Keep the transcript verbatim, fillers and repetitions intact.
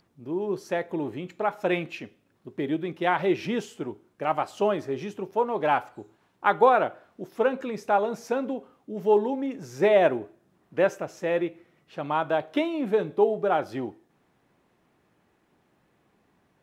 do século vinte para frente, do período em que há registro, gravações, registro fonográfico. Agora, o Franklin está lançando o volume zero desta série chamada Quem Inventou o Brasil?